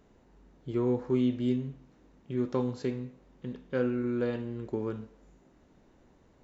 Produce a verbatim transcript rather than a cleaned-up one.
Yeo Hwee Bin Eu Tong Sen and Elangovan